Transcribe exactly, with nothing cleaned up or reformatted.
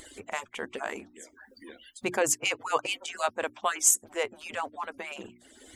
after, Dave, yeah, yeah. because it will end you up at a place that you don't want to be.